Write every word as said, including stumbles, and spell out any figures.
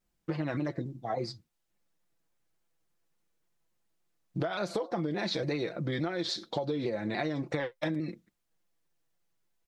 احنا نعمل لك اللي انت عايزه. بقى الصوت كان بيناقش قضيه، بيناقش قضيه يعني ايا كان